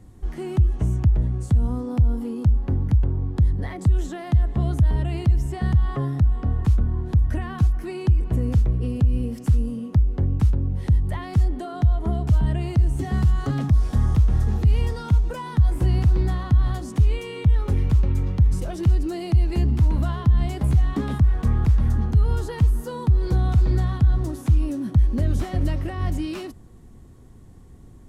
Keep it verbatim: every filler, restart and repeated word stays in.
Чоловік на чуже позарився, вкрав квіти і втік, та й недовго парився. Він образив наш дім, що ж людьми відбувається. Дуже сумно нам усім, невже для крадіїв